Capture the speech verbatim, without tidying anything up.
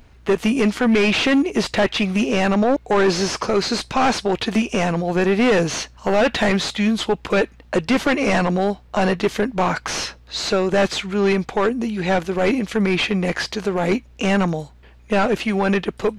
that the information is touching the animal or is as close as possible to the animal that it is. A lot of times students will put a different animal on a different box. So that's really important that you have the right information next to the right animal. Now if you wanted to put